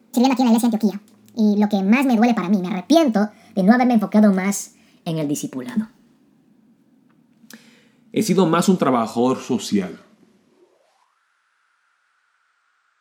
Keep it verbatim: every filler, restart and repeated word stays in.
sirviendo aquí en la iglesia de Antioquía. Y lo que más me duele para mí, me arrepiento de no haberme enfocado más en el discipulado. He sido más un trabajador social.